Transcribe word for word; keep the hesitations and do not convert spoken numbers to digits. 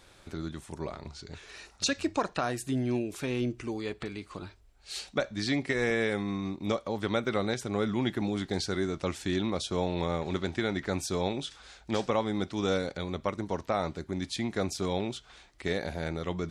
Degli Furlan, sì. C'è che portais di new fe in più e pellicole? Beh, dicono che no, ovviamente la nostra non è l'unica musica inserita dal film, ma sono una ventina di canzoni. No, però vi metto una parte importante, quindi cinque canzoni che è una roba